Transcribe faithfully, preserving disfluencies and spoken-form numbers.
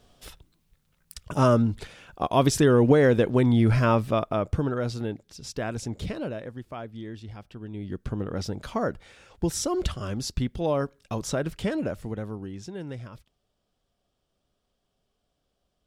Um, obviously are aware that when you have a, a permanent resident status in Canada, every five years you have to renew your permanent resident card. Well, sometimes people are outside of Canada for whatever reason, and they have